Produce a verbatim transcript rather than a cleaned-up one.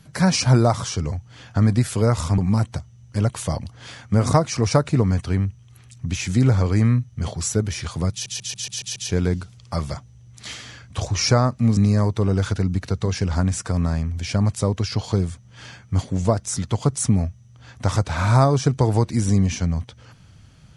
קש הלך שלו, המדיף ריח מטה אל הכפר, מרחק שלושה קילומטרים, בשביל הרים מכוסה בשכבת שלג עבה. תחושה מוזניעה אותו ללכת אל בקתתו של הנס קרניים, ושם מצא אותו שוכב, מחובץ לתוך עצמו, תחת הר של פרוות עיזים ישנות.